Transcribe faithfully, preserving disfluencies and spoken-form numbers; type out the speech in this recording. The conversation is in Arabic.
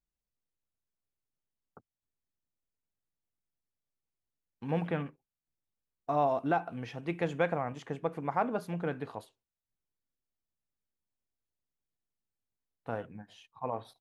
ممكن. اه لا، مش هديك كاش باك، انا ما عنديش كاش باك في المحل، بس ممكن اديك خصم. طيب ماشي خلاص.